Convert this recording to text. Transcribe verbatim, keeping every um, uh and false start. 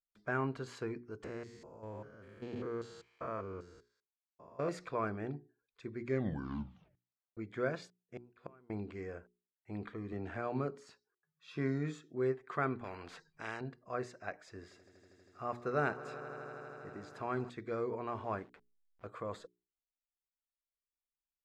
bound to suit the taste of ice climbing. To begin with, we dressed in climbing gear, including helmets, shoes with crampons and ice axes. After that, it is time to go on a hike across